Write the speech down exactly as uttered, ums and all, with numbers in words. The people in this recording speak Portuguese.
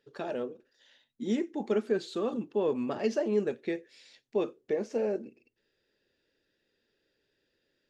Caramba. E para o professor, pô, mais ainda, porque, pô, pensa